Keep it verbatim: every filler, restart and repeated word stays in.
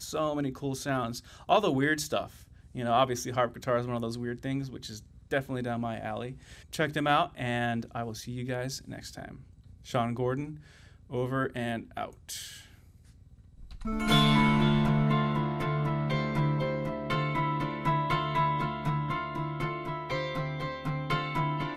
So many cool sounds. All the weird stuff. You know, obviously harp guitar is one of those weird things, which is definitely down my alley. Check them out, and I will see you guys next time. Sean Gordon, over and out.